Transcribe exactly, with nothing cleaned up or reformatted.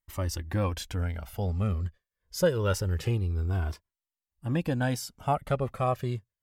sacrifice a goat during a full moon, slightly less entertaining than that. I make a nice hot cup of coffee,